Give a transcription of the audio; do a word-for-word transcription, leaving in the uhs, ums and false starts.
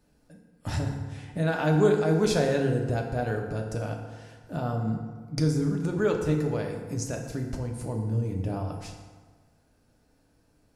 And I, I would I wish I edited that better, but uh, um, because the the real takeaway is that three point four million dollars.